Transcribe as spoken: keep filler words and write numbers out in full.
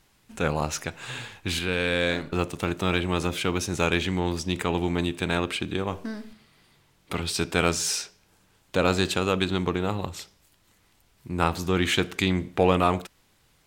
To je láska. Že za totalitného režimu a za všeobecne za režimom vznikalo v umení tie najlepšie diela. Hmm. Proste teraz, teraz je čas, aby sme boli nahlas. Navzdory všetkým polenám,